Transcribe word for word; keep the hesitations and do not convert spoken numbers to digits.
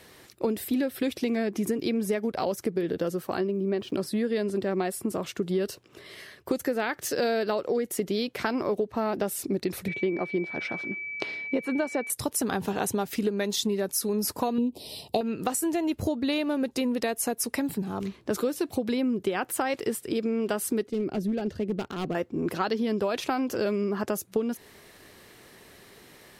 Und viele Flüchtlinge, die sind eben sehr gut ausgebildet. Also vor allen Dingen die Menschen aus Syrien sind ja meistens auch studiert. Kurz gesagt, laut O E C D kann Europa das mit den Flüchtlingen auf jeden Fall schaffen. Jetzt sind das jetzt trotzdem einfach erstmal viele Menschen, die da zu uns kommen. Ähm, was sind denn die Probleme, mit denen wir derzeit zu kämpfen haben? Das größte Problem derzeit ist eben das mit dem Asylanträge bearbeiten. Gerade hier in Deutschland ähm, hat das Bundes